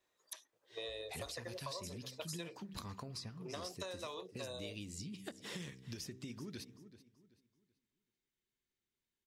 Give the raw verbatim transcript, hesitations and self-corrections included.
Alors, Salvatore, c'est lui qui tout d'un coup prend conscience de cette espèce d'hérésie, de cet égo, de